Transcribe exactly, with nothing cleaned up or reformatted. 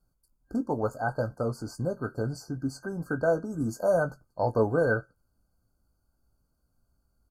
People with acanthosis nigricans should be screened for diabetes and, although rare,